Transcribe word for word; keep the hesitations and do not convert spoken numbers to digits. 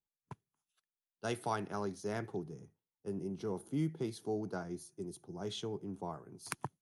They find our example there, and enjoy a few peaceful days in its palatial environs.